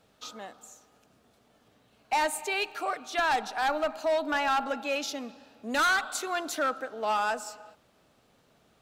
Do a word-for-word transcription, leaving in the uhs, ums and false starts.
As state court judge, I will uphold my obligation not to interpret laws